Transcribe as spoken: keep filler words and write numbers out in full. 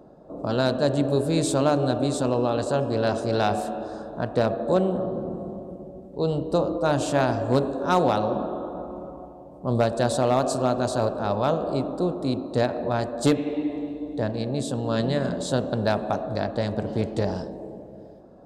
Wala tajibu fi salat Nabi sallallahu alaihi wasallam bila khilaf. Adapun untuk tasyahud awal, membaca salawat setelah tasyahud awal itu tidak wajib, dan ini semuanya sependapat, nggak ada yang berbeda.